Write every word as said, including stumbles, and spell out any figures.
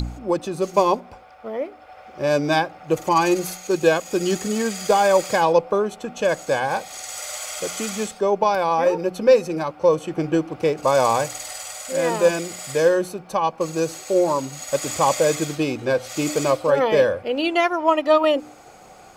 which is a bump. Right. And that defines the depth, and you can use dial calipers to check that. But you just go by eye, yep. and it's amazing how close you can duplicate by eye. Yeah. And then there's the top of this form at the top edge of the bead, and that's deep enough right, right there. And you never want to go in